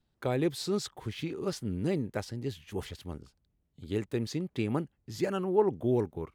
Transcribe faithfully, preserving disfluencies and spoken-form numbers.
Caleb سٕنز خوشی ٲس نٔنۍ تسٕندس جوشس منٛز ییٚلہ تٔمۍ سٕنٛدۍ ٹیمن زینن وول گول کوٚر۔